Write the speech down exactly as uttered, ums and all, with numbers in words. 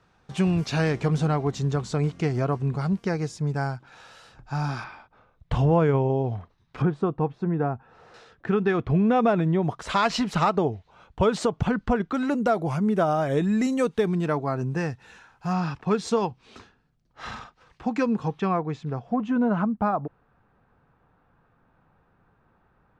중 잘 겸손하고 진정성 있게 여러분과 함께 하겠습니다. 아, 더워요. 벌써 덥습니다. 그런데요, 동남아는요 막 사십사 도 벌써 펄펄 끓는다고 합니다. 엘니뇨 때문이라고 하는데 아 벌써 폭염 걱정하고 있습니다. 호주는 한파,